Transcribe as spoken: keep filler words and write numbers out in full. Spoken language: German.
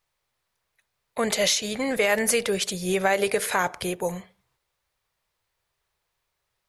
Unterschieden werden sie durch die jeweilige Farbgebung.